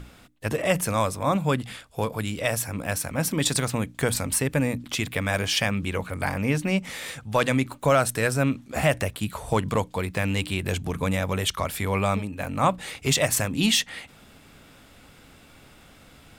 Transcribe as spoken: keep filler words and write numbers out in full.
Tehát egyszerűen az van, hogy, hogy, hogy így eszem, eszem, eszem, és csak azt mondom, hogy köszönöm szépen, én csirkemerre sem bírok ránézni, vagy amikor azt érzem hetekig, hogy brokkolit ennék édes burgonyával és karfiollal minden nap, és eszem is,